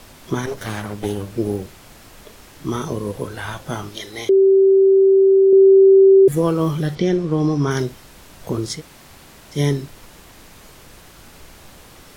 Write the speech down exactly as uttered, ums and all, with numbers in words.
man karo biro ngu ma oro la pam yene volo la ten romo man konse ten